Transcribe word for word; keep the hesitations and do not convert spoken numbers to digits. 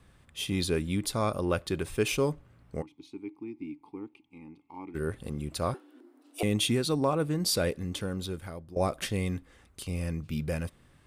She's a Utah elected official, more specifically the clerk and auditor in Utah. And she has a lot of insight in terms of how blockchain can be beneficial